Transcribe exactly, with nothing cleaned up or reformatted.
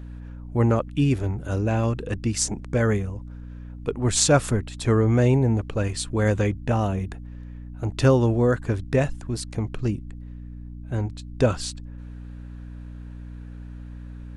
were not even allowed a decent burial, but were suffered to remain in the place where they died until the work of death was complete and dust